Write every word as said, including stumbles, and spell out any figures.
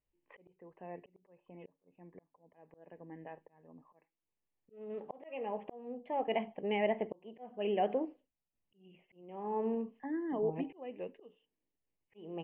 series te gusta ver, qué tipo de géneros, por ejemplo, como para poder recomendarte algo mejor. Mm, otra que me gustó mucho, que era, terminé de ver hace poquito, es White Lotus. Y si no... Ah, ¿viste White Lotus? Sí, me